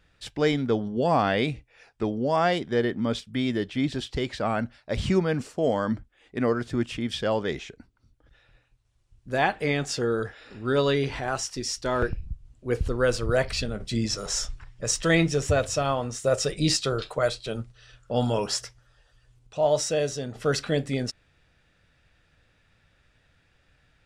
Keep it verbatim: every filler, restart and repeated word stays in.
explain the why, the why that it must be that Jesus takes on a human form in order to achieve salvation? That answer really has to start with the resurrection of Jesus. As strange as that sounds, that's an Easter question almost. Paul says in First Corinthians